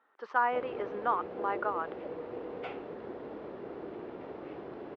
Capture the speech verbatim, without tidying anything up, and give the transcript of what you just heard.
Society is not my God.